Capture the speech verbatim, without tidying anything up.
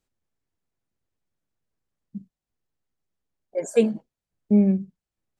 Vệ sinh. Ừ.